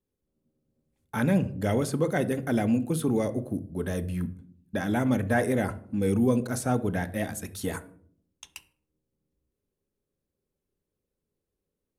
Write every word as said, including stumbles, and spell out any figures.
A nan ga wasu baƙaƙen alamun kusurwa uku guda biyu da alamar da'ira mai ruwan ƙasa guda ɗaya a tsakiya.